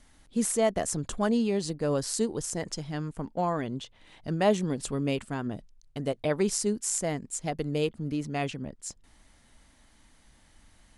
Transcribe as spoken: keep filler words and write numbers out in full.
He said that some twenty years ago a suit was sent to him from Orange and measurements were made from it, and that every suit since had been made from these measurements.